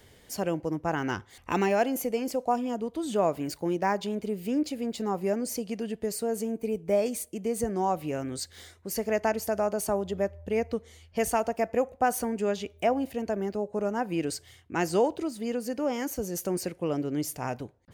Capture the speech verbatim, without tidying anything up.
Sarampo no Paraná. A maior incidência ocorre em adultos jovens, com idade entre vinte e vinte e nove anos, seguido de pessoas entre dez e dezenove anos. O secretário estadual da Saúde, Beto Preto, ressalta que a preocupação de hoje é o enfrentamento ao coronavírus, mas outros vírus e doenças estão circulando no estado.